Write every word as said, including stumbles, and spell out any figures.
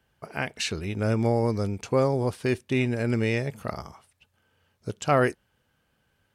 actually no more than twelve or fifteen enemy aircraft. The turret